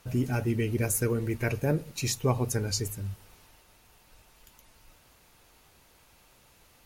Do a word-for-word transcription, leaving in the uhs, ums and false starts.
Adi-adi begira zegoen bitartean, txistua jotzen hasi zen.